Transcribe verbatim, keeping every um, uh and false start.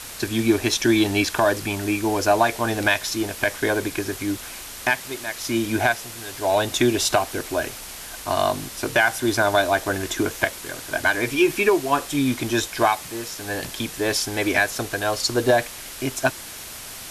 of Yu-Gi-Oh! History and these cards being legal is I like running the Maxx C and Effect Failure, because if you activate Maxx C, you have something to draw into to stop their play. Um, so that's the reason I like running the two Effect Failure for that matter. If you, if you don't want to, you can just drop this and then keep this and maybe add something else to the deck. It's up